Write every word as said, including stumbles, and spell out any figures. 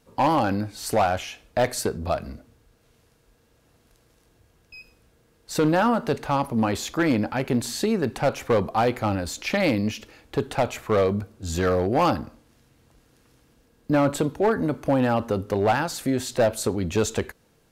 on slash exit button. So now at the top of my screen, I can see the touch probe icon has changed to touch probe zero one. Now it's important to point out that the last few steps that we just